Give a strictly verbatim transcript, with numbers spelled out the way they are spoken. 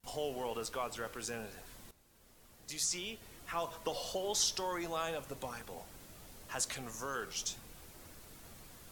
the whole world as God's representative. Do you see how the whole storyline of the Bible has converged